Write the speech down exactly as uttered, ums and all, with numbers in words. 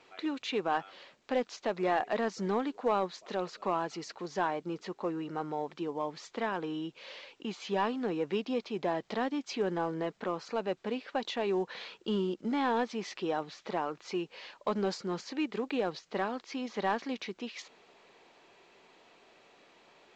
uključiva, predstavlja raznoliku australsko-azijsku zajednicu koju imamo ovdje u Australiji i sjajno je vidjeti da tradicionalne proslave prihvaćaju i neazijski Australci, odnosno svi drugi Australci iz različitih